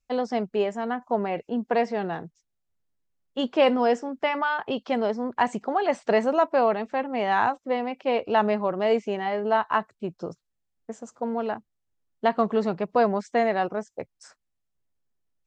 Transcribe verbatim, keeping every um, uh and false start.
que los empiezan a comer impresionante. Y que no es un tema, y que no es un, así como el estrés es la peor enfermedad, créeme que la mejor medicina es la actitud. Esa es como la, la conclusión que podemos tener al respecto.